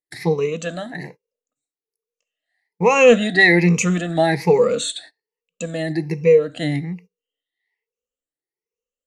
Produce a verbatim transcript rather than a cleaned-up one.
fully deny it. "Why have you dared intrude in my forest?" demanded the Bear King.